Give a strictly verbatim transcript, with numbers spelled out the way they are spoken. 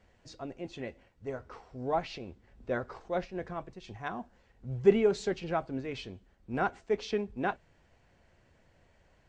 on the internet, they're crushing. They're crushing the competition. How? Video search engine optimization. Not fiction, not